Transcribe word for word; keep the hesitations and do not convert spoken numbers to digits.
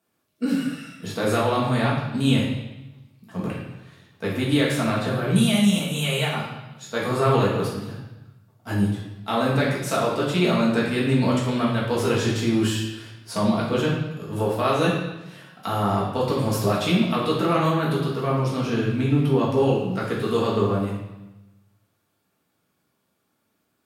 Že tak zavolám ho ja? Nie. Dobre. Tak vidí, jak sa naťahuje. Nie, nie, nie, ja. Že tak ho zavolaj, prosím ťa. A nič. A len tak sa otočí a len tak jedným očkom na mňa pozrie, že či už som akože vo fáze. A potom ho stlačím. A to trvá normálne, toto trvá možno, že minútu a pol, takéto dohadovanie.